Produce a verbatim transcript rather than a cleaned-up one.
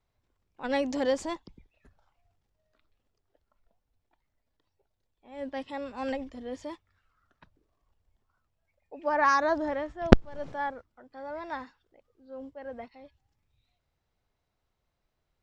অনেক ধরেছে, এই দেখেন অনেক ধরেছে। উপরে আরো ধরেছে, উপরে তো আর ওঠা যাবে না, জুম করে দেখাই।